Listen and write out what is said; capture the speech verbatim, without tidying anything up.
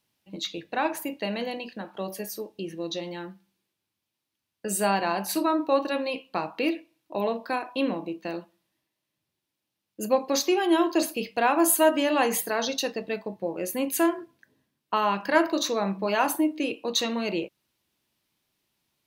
umjetničkih praksi temeljenih na procesu izvođenja. Za rad su vam potrebni papir, olovka i mobitel. Zbog poštivanja autorskih prava sva djela istražit ćete preko poveznica, a kratko ću vam pojasniti o čemu je riječ.